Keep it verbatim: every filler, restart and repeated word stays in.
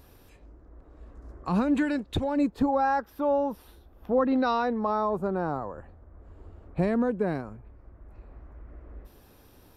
one hundred twenty-two axles, forty-nine miles an hour. Hammered down.